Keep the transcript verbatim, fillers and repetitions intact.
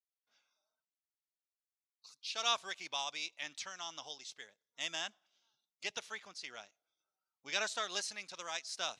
Shut off Ricky Bobby and turn on the Holy Spirit. Amen? Get the frequency right. We got to start listening to the right stuff.